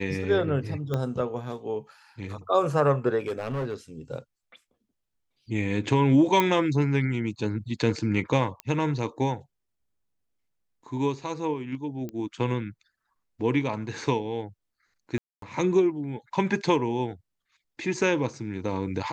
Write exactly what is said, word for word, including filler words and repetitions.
수련을 예. 참조한다고 하고 예. 가까운 사람들에게 나눠줬습니다. 예, 전 오강남 선생님 있지, 않, 있지 않습니까? 현암사 거 그거 사서 읽어보고 저는 머리가 안 돼서 그 한글 부분 컴퓨터로 필사해봤습니다. 근데